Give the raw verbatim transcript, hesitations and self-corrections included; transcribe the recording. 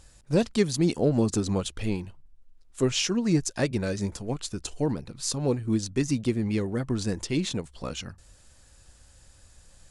That gives me almost as much pain, for surely it's agonizing to watch the torment of someone who is busy giving me a representation of pleasure.